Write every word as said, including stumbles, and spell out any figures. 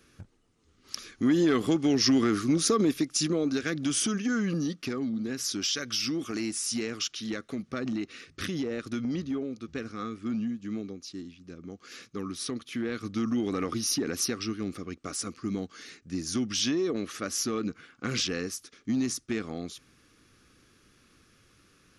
Oui, rebonjour. Nous sommes effectivement en direct de ce lieu unique hein, où naissent chaque jour les cierges qui accompagnent les prières de millions de pèlerins venus du monde entier, évidemment, dans le sanctuaire de Lourdes. Alors ici, à la ciergerie, on ne fabrique pas simplement des objets, on façonne un geste, une espérance,